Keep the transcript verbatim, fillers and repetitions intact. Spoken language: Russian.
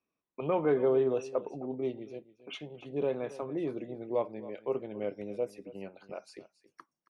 Многое говорилось об углублении взаимоотношений Генеральной Ассамблеи с другими главными органами Организации Объединенных Наций.